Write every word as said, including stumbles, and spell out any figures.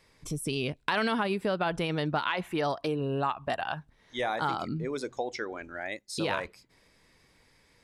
to see. I don't know how you feel about Damon, but I feel a lot better. Yeah, I think um, it was a culture win, right? So yeah. like